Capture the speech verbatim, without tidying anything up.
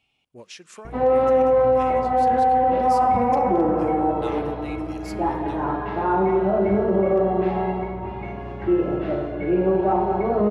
What should frighten you? Taking the pains of Social Security disability? No, not in need of this. No.